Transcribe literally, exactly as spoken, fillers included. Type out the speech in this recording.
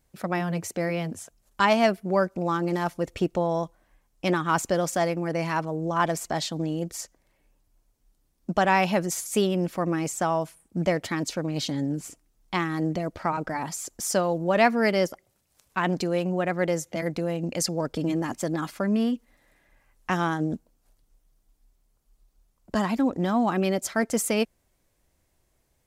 from my own experience, I have worked long enough with people in a hospital setting where they have a lot of special needs, but I have seen for myself their transformations and their progress. So whatever it is I'm doing, whatever it is they're doing is working, and that's enough for me. Um, but I don't know. I mean, it's hard to say.